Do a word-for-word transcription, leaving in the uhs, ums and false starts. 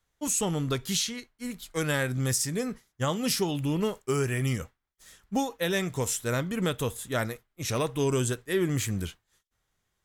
Bu sonunda kişi ilk önermesinin yanlış olduğunu öğreniyor. Bu Elenkos denen bir metot. Yani inşallah doğru özetleyebilmişimdir.